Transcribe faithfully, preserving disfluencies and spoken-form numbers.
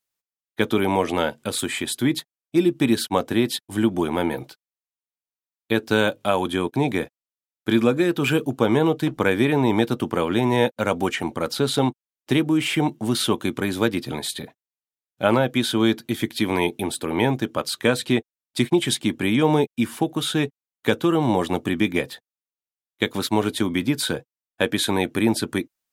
который можно осуществить или пересмотреть в любой момент. Эта аудиокнига предлагает уже упомянутый проверенный метод управления рабочим процессом, требующим высокой производительности. Она описывает эффективные инструменты, подсказки, технические приемы и фокусы, к которым можно прибегать. Как вы сможете убедиться, описанные принципы